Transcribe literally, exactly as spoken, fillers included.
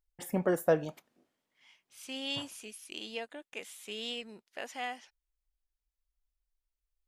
siempre está bien. Sí, sí, sí, yo creo que sí. O sea,